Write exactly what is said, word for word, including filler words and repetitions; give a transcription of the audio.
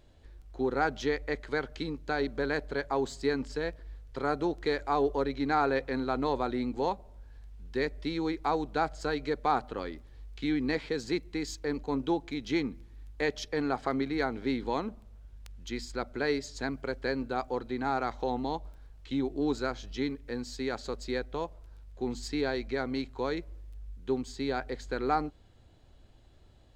Curage ekverkintaj beletre aŭ science, traduke aŭ originale en la nova lingvo, de tiuj aŭdacaj gepatroj, kiuj ne hezitis enkonduki ĝin eĉ en la familian vivon, ĝis la plej senpretenda ordinara homo, kiu uzas ĝin en sia societo, kun siaj geamikoj, dum sia eksterlanda